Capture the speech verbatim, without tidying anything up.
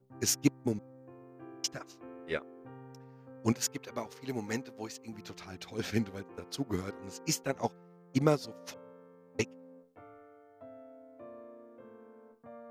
es gibt Momente, das. Ja. Und es gibt aber auch viele Momente, wo ich es irgendwie total toll finde, weil es dazugehört. Und es ist dann auch immer so